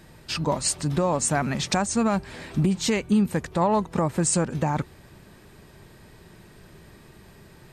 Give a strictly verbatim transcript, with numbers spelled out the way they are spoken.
Gost do osamnaest časova biće infektolog profesor Darko